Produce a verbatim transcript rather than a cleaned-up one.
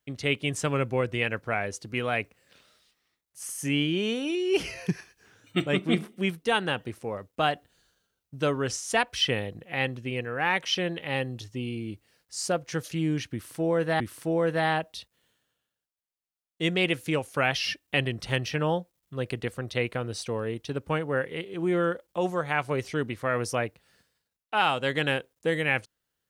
taking someone aboard the Enterprise to be like, see, like we've we've done that before, but the reception and the interaction and the subterfuge before that, before that, it made it feel fresh and intentional, like a different take on the story, to the point where it, we were over halfway through before I was like, oh, they're gonna they're gonna have to.